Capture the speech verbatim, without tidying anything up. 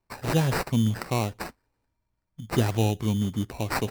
اگر تو میخوای جواب رو میدی پاسخ